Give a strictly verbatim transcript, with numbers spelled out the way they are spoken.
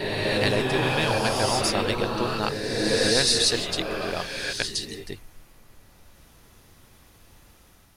Elle a été nommée en référence à Rigatona, déesse celtique de la fertilité.